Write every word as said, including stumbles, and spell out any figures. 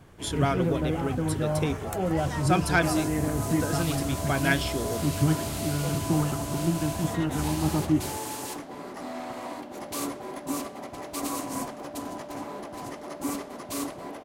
surrounding what they bring to the table. Sometimes it doesn't need to be financial.